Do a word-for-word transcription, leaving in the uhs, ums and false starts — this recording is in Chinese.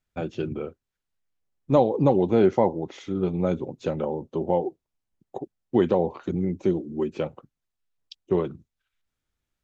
海鲜的。那我那我在法国吃的那种酱料的话，口味道跟这个五味酱就很